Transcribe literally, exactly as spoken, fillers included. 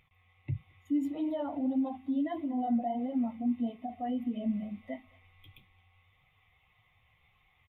Si sveglia una mattina con una breve ma completa poi di via in mente.